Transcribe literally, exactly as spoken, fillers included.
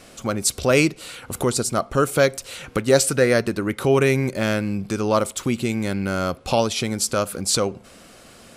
when it's played. Of course, that's not perfect, but yesterday I did the recording and did a lot of tweaking and uh, polishing and stuff, and so